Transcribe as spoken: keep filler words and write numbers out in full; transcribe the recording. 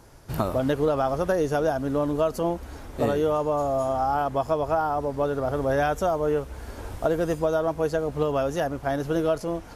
भन्ने कुरा भएको छ। त्यही हिसाबले हामी लोन गर्छौँ। तर यो अब भर्खर भर्खर अब बजेट भाषण भइरहेको छ। अब यो अलिकति बजारमा पैसाको फ्लो भएपछि हामी फाइनेन्स पनि गर्छौँ।